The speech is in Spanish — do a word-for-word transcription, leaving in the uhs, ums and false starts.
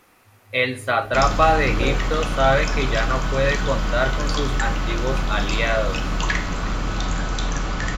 El sátrapa de Egipto sabe que ya no puede contar con sus antiguos aliados.